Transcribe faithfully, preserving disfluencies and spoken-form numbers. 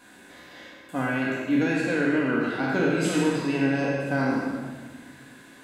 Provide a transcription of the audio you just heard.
Alright, you guys gotta remember, I could have easily went to the internet and found